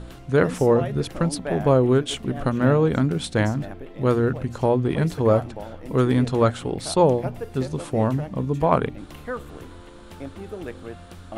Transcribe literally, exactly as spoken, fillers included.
Therefore, this principle by which we primarily understand, whether it be called the intellect or the intellectual soul, is the form of the body.